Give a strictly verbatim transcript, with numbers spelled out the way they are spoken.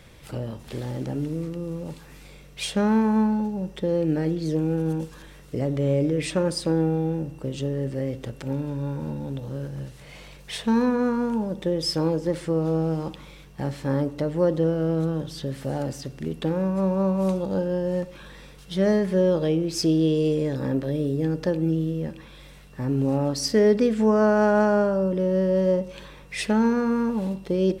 Cœur plein d'amour, chante ma Lison, la belle chanson que je vais t'apprendre. Chante sans effort, afin que ta voix d'or se fasse plus tendre. Je veux réussir un brillant avenir, à moi se dévoile. Chante